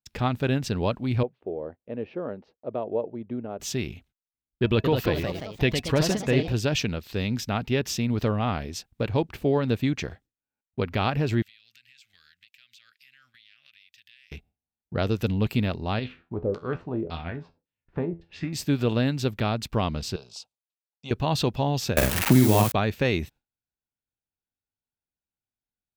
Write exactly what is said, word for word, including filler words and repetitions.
confidence in what we hope for, and assurance about what we do not see. Biblical, Biblical faith, faith takes present-day possession of things not yet seen with our eyes, but hoped for in the future. What God has revealed in His Word becomes our inner reality today. Rather than looking at life with our earthly eyes, faith sees through the lens of God's promises. The Apostle Paul said, "We walk by faith,